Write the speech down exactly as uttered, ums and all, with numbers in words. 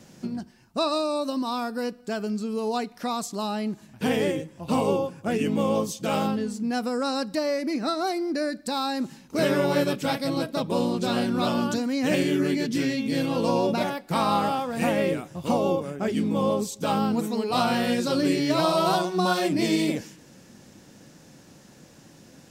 Oh, the Margaret Evans of the White Cross Line. Hey, ho, are you most done? Is never a day behind her time. Clear away the track and let the bull giant run to me. Hey, rig-a-jig in a low-back car. Hey, ho, are you most done? With Eliza Lee on my knee.